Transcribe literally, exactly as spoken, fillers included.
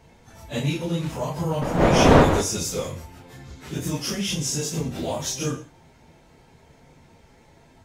enabling proper operation of the system. The filtration system blocks dirt